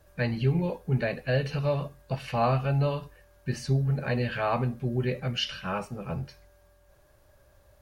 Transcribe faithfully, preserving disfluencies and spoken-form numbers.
Ein Junger und ein älterer, erfahrener besuchen eine Ramen-Bude am Straßenrand.